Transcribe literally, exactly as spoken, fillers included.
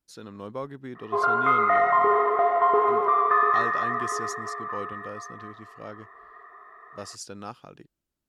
in einem Neubaugebiet oder sanieren wir ein alteingesessenes Gebäude? Und da ist natürlich die Frage, was ist denn nachhaltig?